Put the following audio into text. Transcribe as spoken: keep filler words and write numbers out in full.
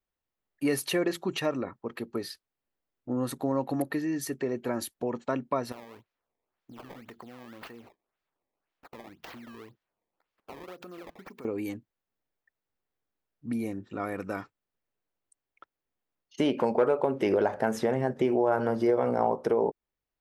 Y es chévere escucharla, porque pues uno, es como, uno como que se, se teletransporta al pasado, y se siente como, no sé, tranquilo. Hace rato no lo escucho, pero bien, bien, la verdad. Sí, concuerdo contigo. Las canciones antiguas nos llevan a otro